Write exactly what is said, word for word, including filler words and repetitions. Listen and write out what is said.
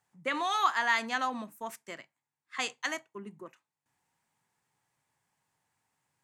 Demowo ala nyalawma foftere hay alet o liggoto.